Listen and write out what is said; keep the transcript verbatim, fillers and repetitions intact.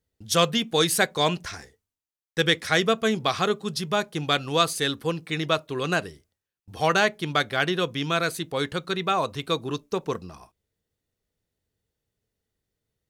ଯଦି ପଇସା କମ୍ ଥାଏ, ତେବେ ଖାଇବା ପାଇଁ ବାହାରକୁ ଯିବା କିମ୍ବା ନୂଆ ସେଲ୍ ଫୋନ୍ କିଣିବା ତୁଳନାରେ ଭଡ଼ା କିମ୍ବା ଗାଡ଼ିର ବୀମା ରାଶି ପଇଠ କରିବା ଅଧିକ ଗୁରୁତ୍ୱପୂର୍ଣ୍ଣ।